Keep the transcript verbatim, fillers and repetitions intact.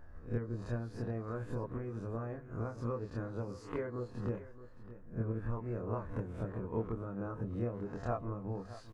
There have been times today when I felt brave as a lion, and lots of other times I was scared most to death. It would have helped me a lot then if I could have opened my mouth and yelled at the top of my voice.